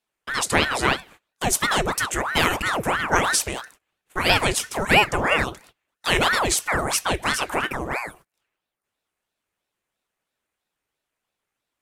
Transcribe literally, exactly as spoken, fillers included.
Australia has been able to dramatically grow rice field for average throughout the world, and all exposed by Brother Crocodile.